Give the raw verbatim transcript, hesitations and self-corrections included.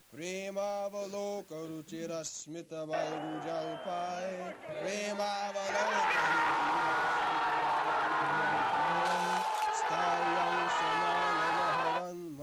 Premavaloka ruchirasmita varujalpai. Premavaloka Stayam Samana